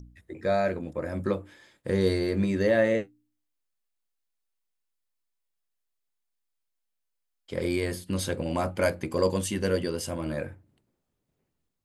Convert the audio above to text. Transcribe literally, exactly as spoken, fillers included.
explicar, como por ejemplo, eh, mi idea es que ahí es, no sé, como más práctico, lo considero yo de esa manera.